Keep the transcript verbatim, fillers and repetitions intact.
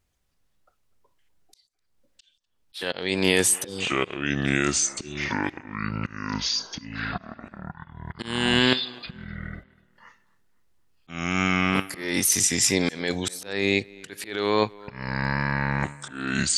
Xavi, Iniesta. Xavi, Iniesta. Mm, Mm, ok, sí, sí, sí, me, me gusta y prefiero. ok,